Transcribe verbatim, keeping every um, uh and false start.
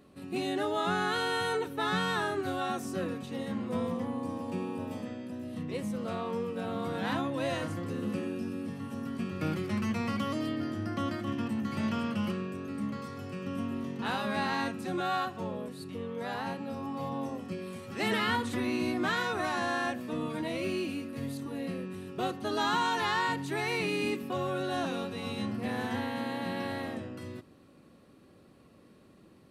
You know I'm to find, though I'm searching more. It's a long gone out west blues. I'll ride till my horse can ride no more. Then I'll trade my ride for an acre square. But the lot I trade for loving kind.